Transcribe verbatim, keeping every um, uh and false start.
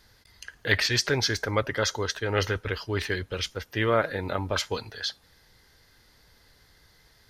Existen sistemáticas cuestiones de prejuicio y perspectiva en ambas fuentes.